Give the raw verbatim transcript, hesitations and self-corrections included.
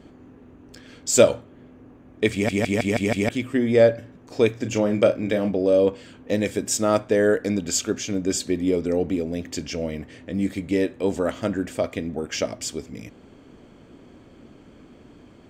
So, if you have Yankee Crew yet, click the join button down below, and if it's not there, in the description of this video, there will be a link to join, and you could get over a hundred fucking workshops with me.